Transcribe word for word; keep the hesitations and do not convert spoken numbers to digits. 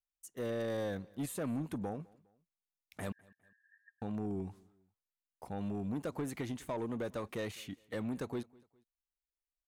É, isso é muito bom. É como, como muita coisa que a gente falou no Betelcast, é muita coisa